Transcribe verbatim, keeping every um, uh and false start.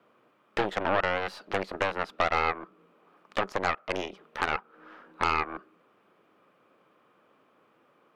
doing some orders, doing some business, but um, don't send out any kind of um,